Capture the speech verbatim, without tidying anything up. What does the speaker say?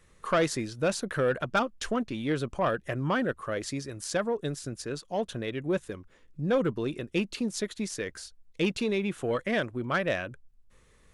Crises thus occurred about twenty years apart, and minor crises in several instances alternated with them, notably in eighteen sixty-six, eighteen eighty-four, and, we might add,